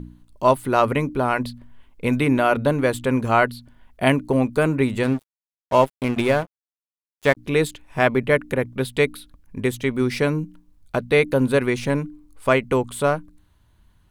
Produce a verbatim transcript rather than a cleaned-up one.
of flowering plants in the northern Western Ghats and Konkan regions of India, checklist habitat characteristics, distribution ਅਤੇ conservation, phytoxa